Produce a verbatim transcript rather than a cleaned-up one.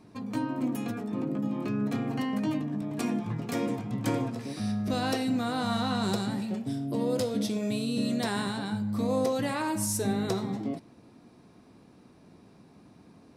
Pai, mãe, ouro de mina, coração.